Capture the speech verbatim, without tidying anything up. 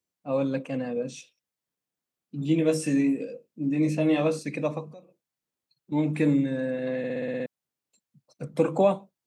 أقول لك أنا يا باشا، اديني بس اديني ثانية بس كده أفكر. ممكن آه، التركوة.